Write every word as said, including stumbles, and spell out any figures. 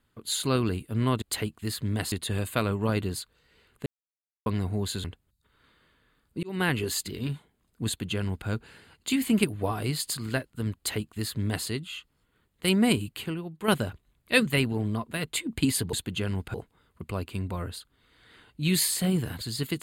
slowly and nodded to take this message to her fellow riders. They swung the horses. "Your Majesty," whispered General Poe, "do you think it wise to let them take this message? They may kill your brother." "Oh, they will not. They're too peaceable," whispered General Poe, replied King Boris. "You say that as if it's